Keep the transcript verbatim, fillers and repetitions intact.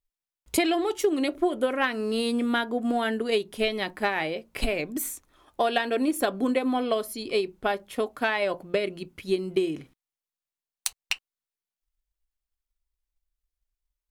Telo mochung'ne puodho rang'iny mag mwandu ei Kenya kae, K E B S, olando ni sabunde molosi ei pacho kae ok ber gi pien del.